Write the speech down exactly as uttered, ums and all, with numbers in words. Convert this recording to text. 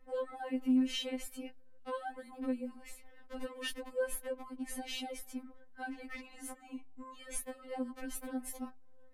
ломает ее счастье, а она не боялась, потому что была с тобой не со счастьем, а для кривизны не оставляла пространства.